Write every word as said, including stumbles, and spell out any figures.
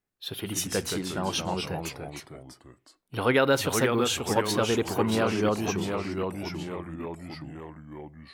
se félicita-t-il d'un hochement de tête. Il regarda sur sa gauche pour observer les premières lueurs du jour.